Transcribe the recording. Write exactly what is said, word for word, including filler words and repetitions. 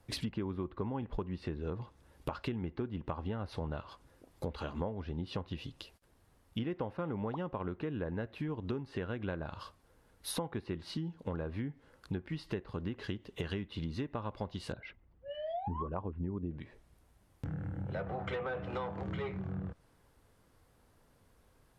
expliquer aux autres comment il produit ses œuvres, par quelle méthode il parvient à son art, contrairement au génie scientifique. Il est enfin le moyen par lequel la nature donne ses règles à l'art, sans que celles-ci, on l'a vu, ne puissent être décrites et réutilisées par apprentissage. Nous voilà revenus au début. La boucle est maintenant bouclée.